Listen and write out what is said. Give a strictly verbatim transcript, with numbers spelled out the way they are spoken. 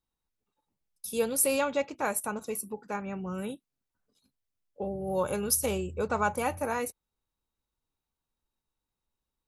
Que eu não sei onde é que tá, se tá no Facebook da minha mãe, ou eu não sei. Eu tava até atrás.